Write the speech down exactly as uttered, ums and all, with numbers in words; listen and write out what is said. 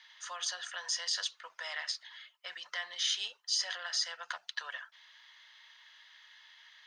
forces franceses properes, evitant així ser la seva captura.